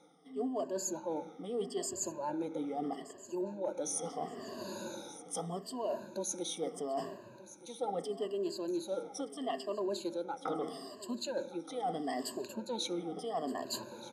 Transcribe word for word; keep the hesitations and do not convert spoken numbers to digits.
有我的时候，没有一件事是完美的圆满。有我的时候，怎么做都是个选择。就算我今天跟你说，你说这这两条路我选择哪条路？从这有这样的难处，从这修有这样的难处。